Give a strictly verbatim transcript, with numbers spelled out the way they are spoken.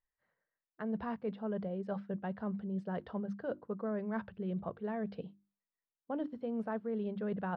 And the package holidays offered by companies like Thomas Cook were growing rapidly in popularity. One of the things I've really enjoyed about